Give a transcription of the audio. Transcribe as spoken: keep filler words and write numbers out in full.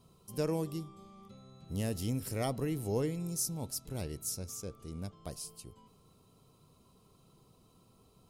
с дороги. Ни один храбрый воин не смог справиться с этой напастью.